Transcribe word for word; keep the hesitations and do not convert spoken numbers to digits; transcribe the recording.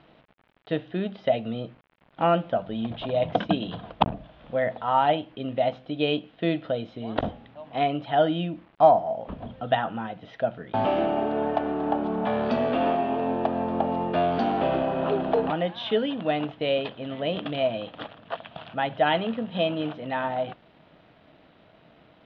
to Food segment on W G X C, where I investigate food places and tell you all about my discovery. On a chilly Wednesday in late May, my dining companions and I